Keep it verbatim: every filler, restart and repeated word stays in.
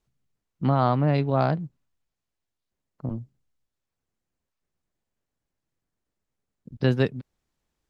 No, me da igual. Como- Desde,